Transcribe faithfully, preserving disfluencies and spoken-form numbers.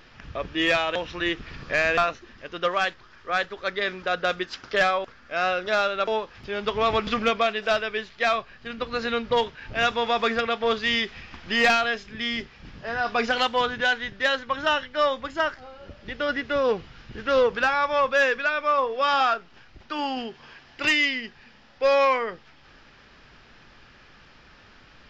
of the uh, mostly and, uh, and to the right right hook again Dada Vizquel. Ayan nga na po, sinuntok naman, zoom naman ni Dada Vizquel, sinuntok na sinuntok. Ayan po, babagsak na po si Diares Lee. Ayan, bagsak na po si Diares Lee. Diares, bagsak, go, bagsak. Dito, dito, dito, bilangan mo, be, bilangan mo. One, two, three, four,